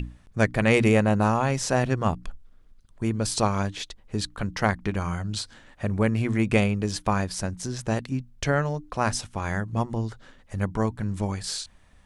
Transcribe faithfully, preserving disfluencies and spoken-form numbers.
The Canadian and I sat him up. We massaged his contracted arms, and when he regained his five senses, that eternal classifier mumbled in a broken voice,